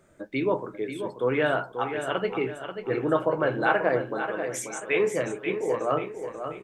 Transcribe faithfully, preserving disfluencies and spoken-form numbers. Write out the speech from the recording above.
porque su historia, a pesar de que de alguna forma es larga en cuanto a la existencia del equipo, ¿verdad?